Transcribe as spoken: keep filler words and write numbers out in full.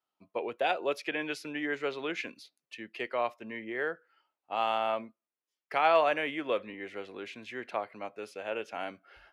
but with that, let's get into some New Year's resolutions to kick off the new year. Um, Kyle, I know you love New Year's resolutions. You were talking about this ahead of time.